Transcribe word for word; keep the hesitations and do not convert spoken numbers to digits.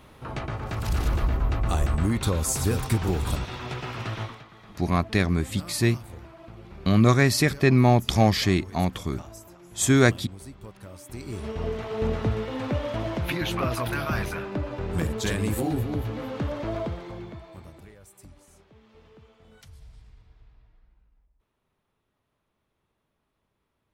Ein Mythos wird geboren. Pour un terme fixé, on aurait certainement tranché entre eux, ceux à qui... Viel Spaß auf der Reise. Mit Jenny Wu.